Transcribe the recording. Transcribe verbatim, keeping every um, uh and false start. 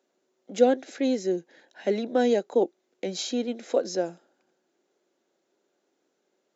John Fraser, Halimah Yacob and Shirin Fozdar.